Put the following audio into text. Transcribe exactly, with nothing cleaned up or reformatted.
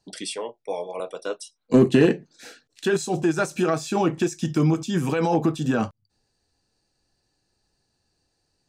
nutrition pour avoir la patate. Ok. Quelles sont tes aspirations et qu'est-ce qui te motive vraiment au quotidien?